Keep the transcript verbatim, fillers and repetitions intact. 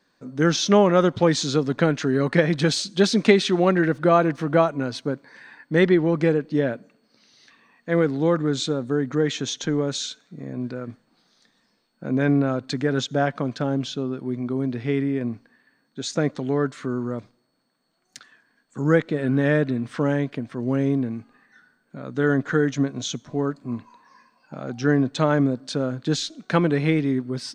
There's snow in other places of the country, okay? Just, just in case you wondered if God had forgotten us, but maybe we'll get it yet. Anyway, the Lord was uh, very gracious to us, and uh, and then uh, to get us back on time so that we can go into Haiti, and just thank the Lord for uh, for Rick and Ed and Frank and for Wayne and uh, their encouragement and support, and uh, during the time that uh, just coming to Haiti with